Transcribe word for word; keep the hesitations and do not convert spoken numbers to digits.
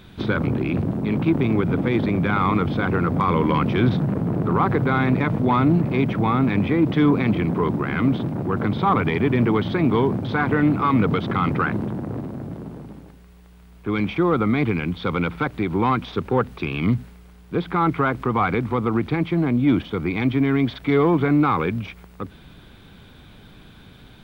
seventy, in keeping with the phasing down of Saturn Apollo launches, the Rocketdyne F one, H one, and J two engine programs were consolidated into a single Saturn Omnibus contract. To ensure the maintenance of an effective launch support team, this contract provided for the retention and use of the engineering skills and knowledge